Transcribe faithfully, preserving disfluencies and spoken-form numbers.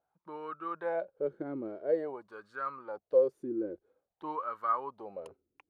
Kpo ɖo ɖe xexea me eye wo dzedzem le tɔ si le to eveawo dome.